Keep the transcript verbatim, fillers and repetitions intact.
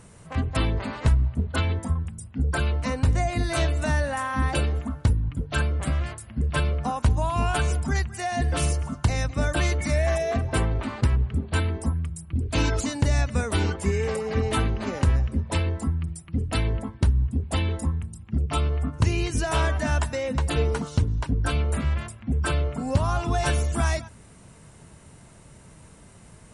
And they live a life of false pretense every day, each and every day. These are the big fish who always try